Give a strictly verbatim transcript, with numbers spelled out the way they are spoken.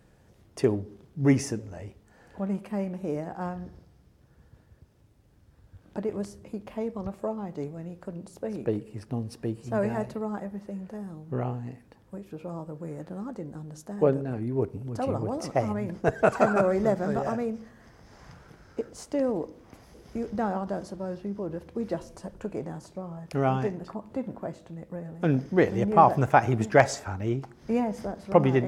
till recently. When he came here, um, but it was he came on a Friday when he couldn't speak. Speak, he's non-speaking. So he day. had to write everything down. Right. Which was rather weird, and I didn't understand. Well, it. no, you wouldn't, would so you? I wasn't. ten. I mean, ten or eleven, but yeah. I mean, it's still. You, no, I don't suppose we would have. We just t took it in our stride. Right. We didn't, didn't question it really. And really, we apart from the fact he was dressed funny. Yes, that's probably right. Probably didn't